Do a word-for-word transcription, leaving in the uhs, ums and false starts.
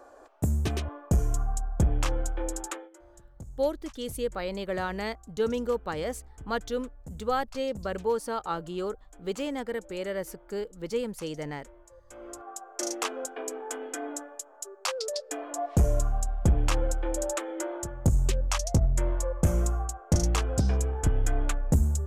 போர்த்துகீசிய பயணிகளான Domingo Paes மற்றும் Duarte Barbosa ஆகியோர் விஜயநகரப் பேரரசுக்கு விஜயம் செய்தனர்.